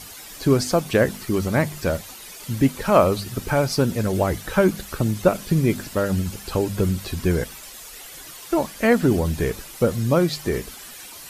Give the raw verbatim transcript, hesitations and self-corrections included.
to a subject who was an actor, because the person in a white coat conducting the experiment told them to do it. Not everyone did, but most did.